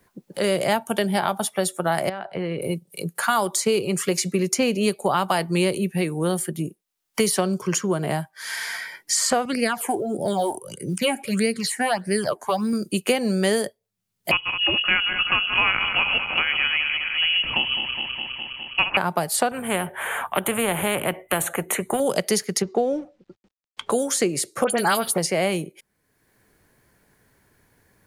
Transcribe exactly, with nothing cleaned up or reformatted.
øh, er på den her arbejdsplads, hvor der er øh, et, et krav til en fleksibilitet i at kunne arbejde mere i perioder, fordi det er sådan kulturen er, så vil jeg få virkelig, virkelig svært ved at komme igen med at arbejde sådan her, og det vil jeg have, at der skal til gode, at det skal til gode, gode ses på den arbejdsplads, jeg er i.